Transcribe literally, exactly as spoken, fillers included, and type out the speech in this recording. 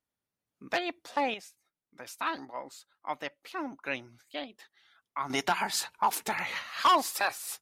They placed the symbols of the Pilgrim's Gate on the doors of their houses.